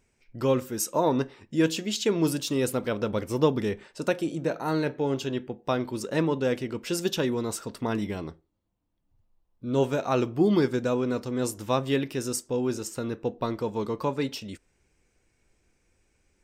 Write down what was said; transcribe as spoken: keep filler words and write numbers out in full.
Golf is on i oczywiście muzycznie jest naprawdę bardzo dobry. To takie idealne połączenie pop-punku z emo, do jakiego przyzwyczaiło nas Hot Maligan. Nowe albumy wydały natomiast dwa wielkie zespoły ze sceny pop-punkowo-rockowej, czyli